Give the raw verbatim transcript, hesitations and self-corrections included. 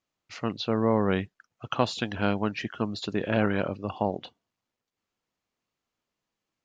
He confronts Aurori, accosting her when she comes to the area of the halt.